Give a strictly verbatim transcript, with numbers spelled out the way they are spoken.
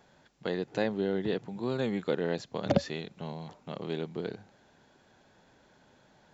by the time we already at Punggol then we got the response say no not available